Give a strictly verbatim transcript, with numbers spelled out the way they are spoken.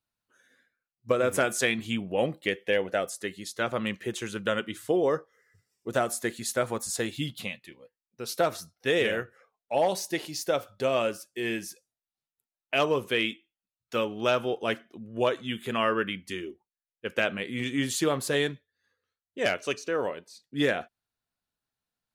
But that's not saying he won't get there without sticky stuff. I mean, pitchers have done it before without sticky stuff. What's to say he can't do it? The stuff's there. Yeah. All sticky stuff does is elevate the level, like what you can already do. If that makes you, you see what I'm saying? Yeah, it's like steroids. Yeah.